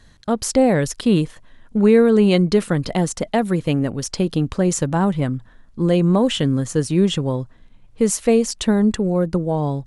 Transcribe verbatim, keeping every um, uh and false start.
Upstairs, Keith, wearily indifferent as to everything that was taking place about him, lay motionless as usual, his face turned toward the wall.